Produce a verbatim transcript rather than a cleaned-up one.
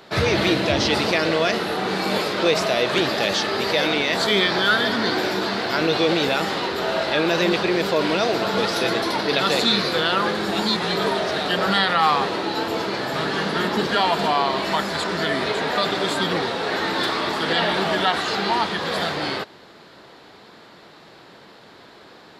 Qui vintage di che anno è? Questa è vintage, di che anni è? Sì, è dell'anno duemila. Anno duemila? È una delle prime Formula uno queste, della ah, tecnica. Sì, era un ibrido, perché non era... non copiava qualche scuderia, soltanto questi due. Questi abbiamo avuto il Ralf Schumacher e questa qui.